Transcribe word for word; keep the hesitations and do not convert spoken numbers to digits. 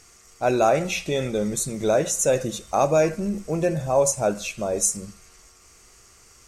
Alleinstehende müssen gleichzeitig arbeiten und den Haushalt schmeißen.